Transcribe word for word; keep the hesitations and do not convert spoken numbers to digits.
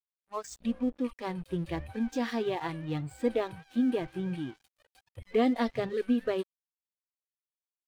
mouse dibutuhkan tingkat pencahayaan yang sedang hingga tinggi, dan akan lebih baik